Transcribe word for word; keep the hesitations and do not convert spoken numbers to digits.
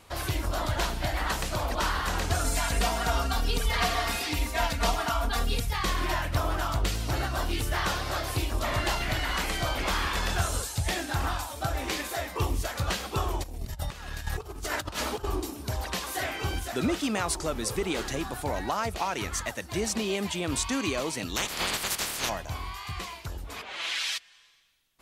The Mickey Mouse Club is videotaped before a live audience at the Disney M G M Studios in Lake Florida.